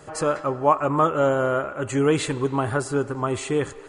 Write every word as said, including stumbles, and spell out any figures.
A, a, a, a duration with my Hazrat, my Sheikh,